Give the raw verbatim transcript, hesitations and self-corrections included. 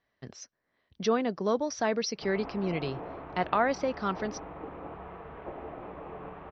Join a global cybersecurity community at R S A Conference.